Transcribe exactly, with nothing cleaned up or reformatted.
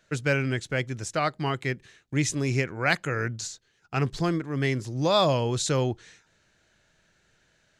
was better than expected. The stock market recently hit records. Unemployment remains low. So